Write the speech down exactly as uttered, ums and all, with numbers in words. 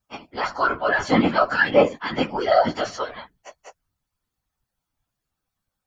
Las corporaciones locales han descuidado esta zona.